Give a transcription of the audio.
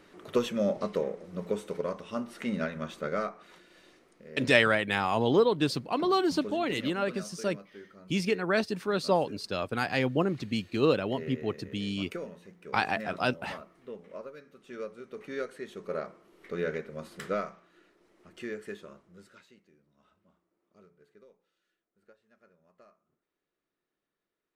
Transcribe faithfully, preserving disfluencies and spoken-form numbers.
今年もあと残すところあと半月になりましたが。Day right now, I'm a little dis I'm a little disappointed, you know, because it's like he's getting arrested for assault and stuff, and I, I want him to be good. I want people to be. I, I, I, I, どうもアドベント中はずっと旧約聖書から取り上げてますが、旧約聖書は難しいというのが、まあ、あるんですけど、難しい中でもまた